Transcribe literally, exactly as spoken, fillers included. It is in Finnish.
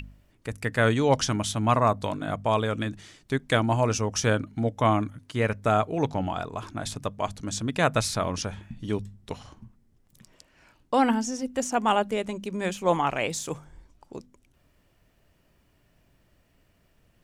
ketkä käy juoksemassa maratoneja paljon, niin tykkää mahdollisuuksien mukaan kiertää ulkomailla näissä tapahtumissa. Mikä tässä on se juttu? Onhan se sitten samalla tietenkin myös lomareissu.